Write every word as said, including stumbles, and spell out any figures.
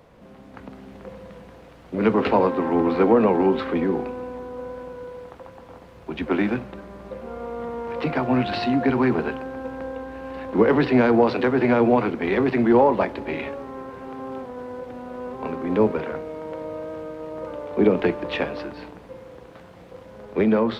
We never followed the rules. There were no rules for you. Would you believe it? I think I wanted to see you get away with it. You were everything I wasn't, everything I wanted to be, everything we all like to be. Only we know better. We don't take the chances. We know